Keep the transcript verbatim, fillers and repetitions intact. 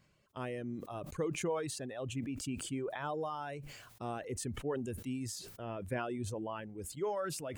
I am uh, pro-choice and L G B T Q ally. Uh, it's important that these uh, values align with yours. Like